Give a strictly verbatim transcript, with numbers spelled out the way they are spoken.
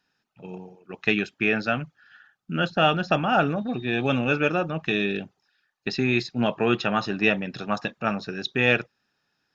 o lo que ellos piensan, no está, no está mal, ¿no? Porque, bueno, es verdad, ¿no? Que, que sí uno aprovecha más el día mientras más temprano se despierta